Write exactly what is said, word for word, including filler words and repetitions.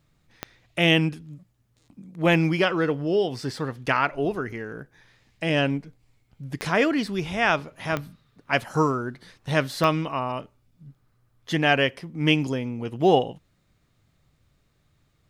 And when we got rid of wolves, they sort of got over here. And the coyotes we have, have I've heard, have some uh, genetic mingling with wolves.